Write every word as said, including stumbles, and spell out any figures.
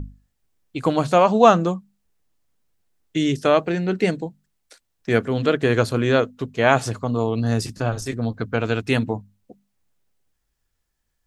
Y como estaba jugando y estaba perdiendo el tiempo, te iba a preguntar que de casualidad, ¿tú qué haces cuando necesitas así como que perder tiempo?